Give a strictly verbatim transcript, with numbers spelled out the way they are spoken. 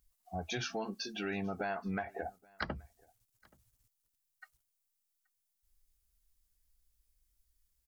I just want to dream about Mecca.